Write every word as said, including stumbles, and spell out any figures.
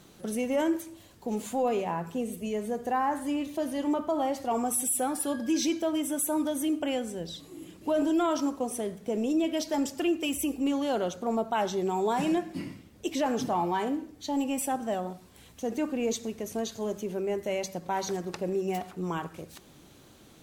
O Presidente, como foi há quinze dias atrás, ir fazer uma palestra, uma sessão sobre digitalização das empresas. Quando nós, no Conselho de Caminha, gastamos trinta e cinco mil euros para uma página online e que já não está online, já ninguém sabe dela. Portanto, eu queria explicações relativamente a esta página do Caminha Market.